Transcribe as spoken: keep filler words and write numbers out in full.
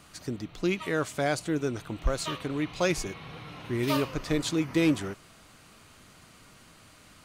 This can deplete air faster than the compressor can replace it, creating a potentially dangerous